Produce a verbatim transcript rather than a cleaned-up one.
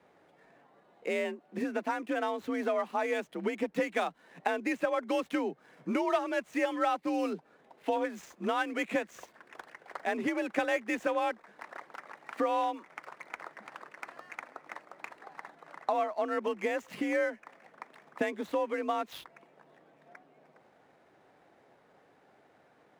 And this is the time to announce who is our highest wicket taker. And this award goes to Noor Ahmed Siyam Ratul for his nine wickets. And he will collect this award from our honorable guest here. Thank you so very much.